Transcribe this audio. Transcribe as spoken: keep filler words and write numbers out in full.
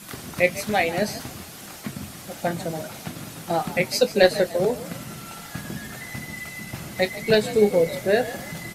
x minus uh, x plus two x plus two whole square